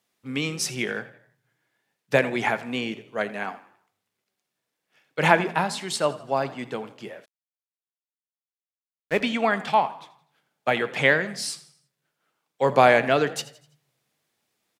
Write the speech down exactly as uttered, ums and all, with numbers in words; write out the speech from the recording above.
means here than we have need right now. But have you asked yourself why you don't give? Maybe you weren't taught by your parents or by another t-